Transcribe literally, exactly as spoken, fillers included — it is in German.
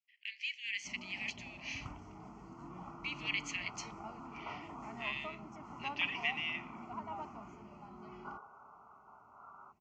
Und wie war das für dich? Hast du, wie war die Zeit? Äh, natürlich, wenn ich